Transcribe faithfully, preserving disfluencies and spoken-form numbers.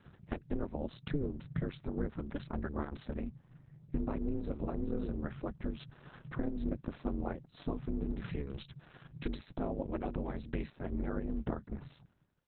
At intervals, tubes pierce the roof of this underground city, and by means of lenses and reflectors, transmit the sunlight, softened and diffused, to dispel what would otherwise be Thamarian darkness.